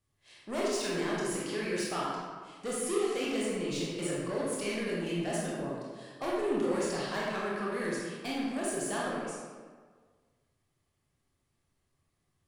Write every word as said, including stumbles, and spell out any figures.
Register now to secure your spot. The C F A designation is a gold standard in the investment world, opening doors to high-powered careers and impressive salaries.